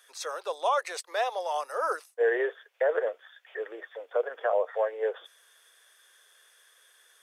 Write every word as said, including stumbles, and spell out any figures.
concerned, the largest mammal on Earth. There is evidence, at least in Southern California, of